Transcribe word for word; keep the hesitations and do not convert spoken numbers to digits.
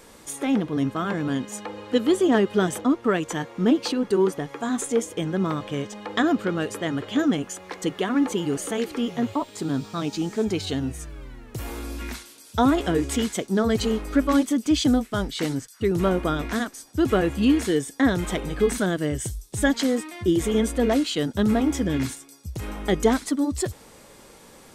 Sustainable environments. The Visio Plus operator makes your doors the fastest in the market and promotes their mechanics to guarantee your safety and optimum hygiene conditions. I O T technology provides additional functions through mobile apps for both users and technical service, such as easy installation and maintenance, adaptable to